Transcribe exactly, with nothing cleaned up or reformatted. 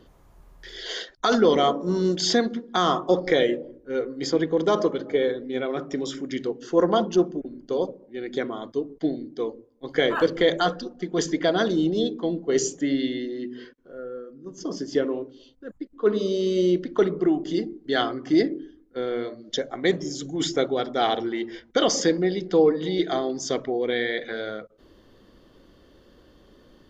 Allora, mh, sem- ah, ok, eh, mi sono ricordato perché mi era un attimo sfuggito. Formaggio punto viene chiamato punto, ok? Ah, Perché ha tutti questi canalini con questi, eh, non so se siano eh, piccoli, piccoli bruchi bianchi. Eh, cioè, a me disgusta guardarli, però se me li togli ha un sapore, eh,